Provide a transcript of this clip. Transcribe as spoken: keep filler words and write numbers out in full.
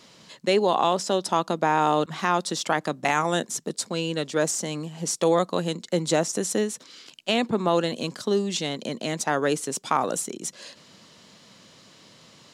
They will also talk about how to strike a balance between addressing historical in- injustices and promoting inclusion in anti-racist policies.